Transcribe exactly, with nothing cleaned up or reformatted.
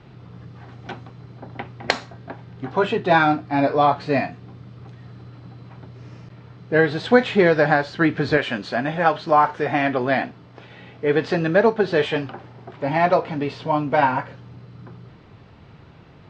You push it down and it locks in. There is a switch here that has three positions, and it helps lock the handle in. If it's in the middle position, the handle can be swung back